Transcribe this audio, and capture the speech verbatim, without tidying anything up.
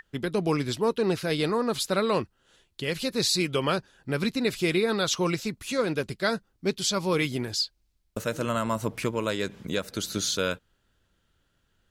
είπε τον πολιτισμό των ηθαγενών Αυστραλών και εύχεται σύντομα να βρει την ευκαιρία να ασχοληθεί πιο εντατικά με τους Αβορίγινες. Θα ήθελα να μάθω πιο πολλά για, για αυτούς τους